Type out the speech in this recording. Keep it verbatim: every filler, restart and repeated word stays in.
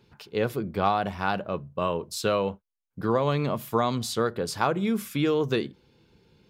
if God had a boat. So growing from Circus, how do you feel that